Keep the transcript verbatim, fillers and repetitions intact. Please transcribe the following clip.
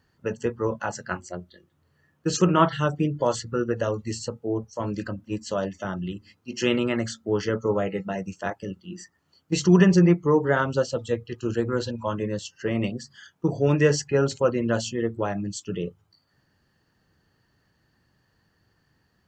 with Wipro as a consultant. This would not have been possible without the support from the complete Soil family, the training and exposure provided by the faculties. The students in the programs are subjected to rigorous and continuous trainings to hone their skills for the industry requirements today.